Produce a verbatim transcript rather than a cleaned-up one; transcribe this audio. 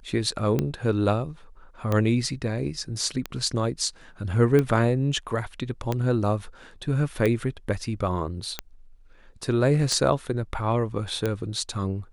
She has owned her love, her uneasy days and sleepless nights, and her revenge grafted upon her love to her favourite Betty Barnes, to lay herself in the power of her servant's tongue,